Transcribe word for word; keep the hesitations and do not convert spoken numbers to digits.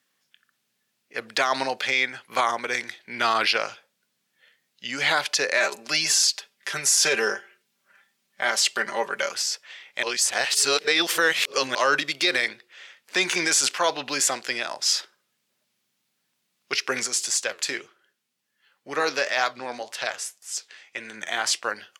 abdominal pain, vomiting, nausea, you have to at least consider aspirin overdose. And so they'll already beginning thinking this is probably something else. Which brings us to step two. What are the abnormal tests in an aspirin